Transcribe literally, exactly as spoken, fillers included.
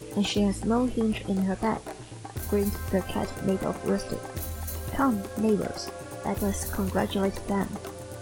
and she has no hinge in her back," grinned the cat made of worsted. "Come, neighbors, let us congratulate them."